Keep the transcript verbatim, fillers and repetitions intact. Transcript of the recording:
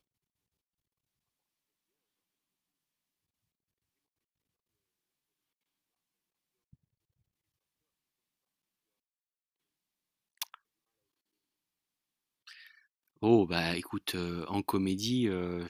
Oh bah écoute, heu, en comédie, heu,